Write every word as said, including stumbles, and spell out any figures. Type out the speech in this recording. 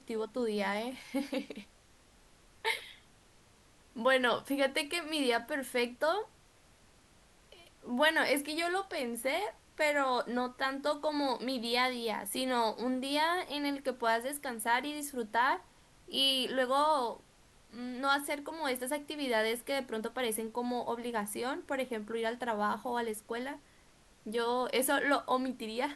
Activo tu día, ¿eh? Bueno, fíjate que mi día perfecto, bueno, es que yo lo pensé, pero no tanto como mi día a día, sino un día en el que puedas descansar y disfrutar y luego mm, no hacer como estas actividades que de pronto parecen como obligación, por ejemplo, ir al trabajo o a la escuela. Yo eso lo omitiría